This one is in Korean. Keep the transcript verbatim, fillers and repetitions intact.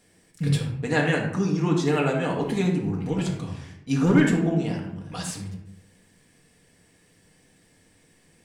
그렇죠. 음. 왜냐하면 그 일로 진행하려면 어떻게 하는지 모르니까. 모르니까. 이거를 전공해야 하는 거예요. 맞습니다.